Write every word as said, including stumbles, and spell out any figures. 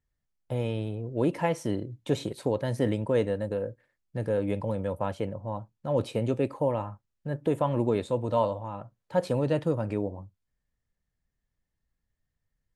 诶，我一开始就写错，但是临柜的那个那个员工也没有发现的话，那我钱就被扣啦。那对方如果也收不到的话，他钱会再退还给我吗？